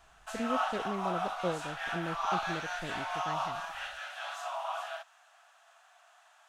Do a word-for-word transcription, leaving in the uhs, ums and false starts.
but he was certainly one of the oldest and most intimate acquaintances I had.